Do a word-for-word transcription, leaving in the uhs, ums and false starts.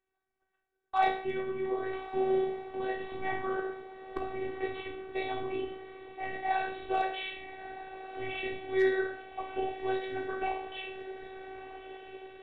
I feel you are a full-fledged member of the Infection family, and as such, you should wear a full-fledged member badge.